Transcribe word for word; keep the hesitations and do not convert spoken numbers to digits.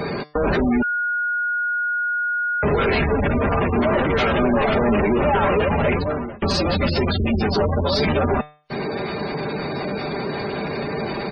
sixty-six meters off of sea level.